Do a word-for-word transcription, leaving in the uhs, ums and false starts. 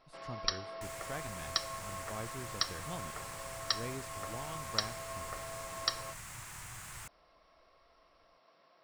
These trumpeters with dragon masks on the visors of their helmets raised long brass trumpets.